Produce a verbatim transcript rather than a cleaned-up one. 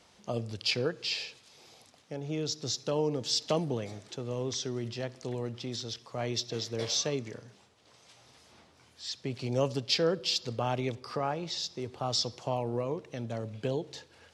of the church, and he is the stone of stumbling to those who reject the Lord Jesus Christ as their Savior. Speaking of the church, the body of Christ, the Apostle Paul wrote, and are built